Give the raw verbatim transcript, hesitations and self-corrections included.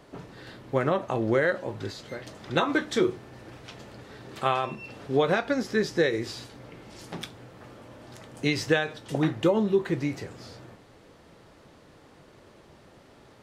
We're not aware of this strength. Number two, um, what happens these days is that we don't look at details.